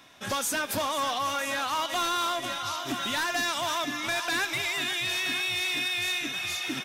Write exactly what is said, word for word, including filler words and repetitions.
با صفای آقا یار ام بنی